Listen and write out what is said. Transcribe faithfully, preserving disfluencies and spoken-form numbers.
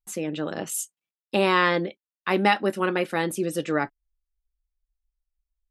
Los Angeles, and I met with one of my friends. He was a director.